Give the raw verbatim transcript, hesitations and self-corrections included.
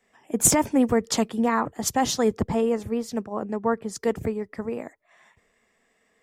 It's definitely worth checking out, especially if the pay is reasonable and the work is good for your career.